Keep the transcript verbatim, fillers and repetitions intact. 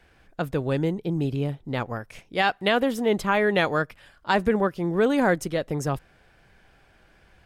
of the Women in Media Network. Yep, now there's an entire network. I've been working really hard to get things off